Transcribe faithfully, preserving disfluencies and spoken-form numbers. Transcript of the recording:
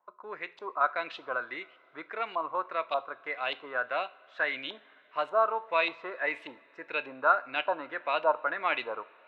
ಕ್ಕೂ ಹೆಚ್ಚು ಆಕಾಂಕ್ಷಿಗಳಲ್ಲಿ ವಿಕ್ರಮ್ ಮಲ್ಹೋತ್ರಾ ಪಾತ್ರಕ್ಕೆ ಆಯ್ಕೆಯಾದ ಶೈನಿ ಹಜಾರೋ ಖ್ವಾಯಿಷೆ ಐಸಿ ಚಿತ್ರದಿಂದ ನಟನೆಗೆ ಪಾದಾರ್ಪಣೆ ಮಾಡಿದರು.